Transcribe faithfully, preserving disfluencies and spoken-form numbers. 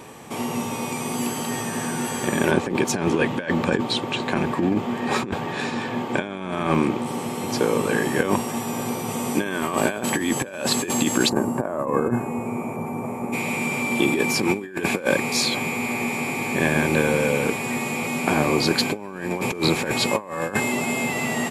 And I think it sounds like bagpipes, which is kind of cool. um, so there you go. Now, after you pass fifty percent power, you get some weird effects. And uh, I was exploring what those effects are.